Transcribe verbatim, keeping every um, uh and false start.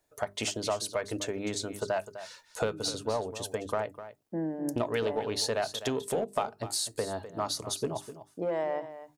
practitioners I've spoken to use them for that purpose as well, which has been great. Mm. Not really what we set out to do it for, but it's been a nice little spin-off. Yeah.